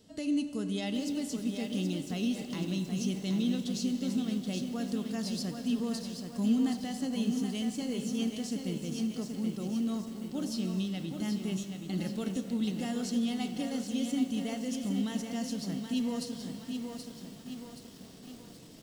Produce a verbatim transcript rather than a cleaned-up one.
Técnico Diario especifica que en el país hay veintisiete mil ochocientos noventa y cuatro casos activos con una tasa de incidencia de ciento setenta y cinco punto uno por cien mil habitantes. El reporte publicado señala que las diez entidades con más casos activos